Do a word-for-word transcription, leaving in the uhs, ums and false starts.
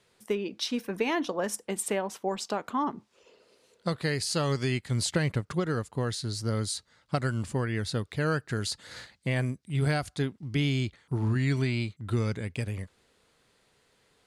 the chief evangelist at Salesforce dot com. Okay, so the constraint of Twitter, of course, is those one hundred forty or so characters, and you have to be really good at getting it.